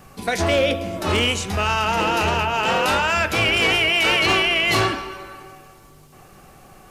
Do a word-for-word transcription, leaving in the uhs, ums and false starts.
Versteh, ich mag ihn.